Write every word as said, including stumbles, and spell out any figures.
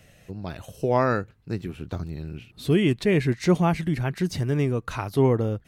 买花儿，那就是当年。所以这是芝华士绿茶之前的那个卡座的